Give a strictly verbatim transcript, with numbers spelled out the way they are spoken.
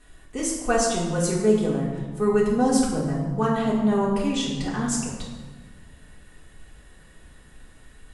This question was irregular, for with most women one had no occasion to ask it.